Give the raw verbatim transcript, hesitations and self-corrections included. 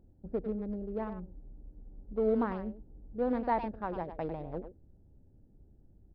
เสร็จพิมพ์วันนี้หรือยังรู้ไหมเรื่องนั้นกลายเป็นข่าวใหญ่ไปแล้ว